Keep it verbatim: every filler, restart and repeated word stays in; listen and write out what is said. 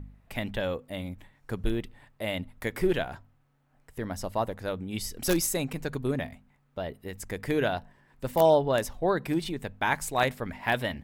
Kento and Kabut and Kakuta. I threw myself out there because I'm, used, I'm so used to saying Kento Kabune, but it's Kakuta. The fall was Horiguchi with a backslide from heaven.